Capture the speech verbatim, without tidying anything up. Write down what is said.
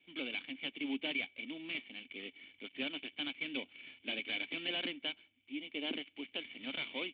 ejemplo, de la agencia tributaria en un mes en el que los ciudadanos están haciendo la declaración de la renta, tiene que dar respuesta el señor Rajoy.